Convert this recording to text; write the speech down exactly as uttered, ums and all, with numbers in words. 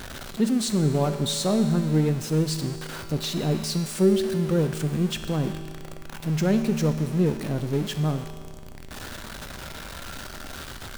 Little Snow White was so hungry and thirsty that she ate some fruit and bread from each plate, and drank a drop of milk out of each mug.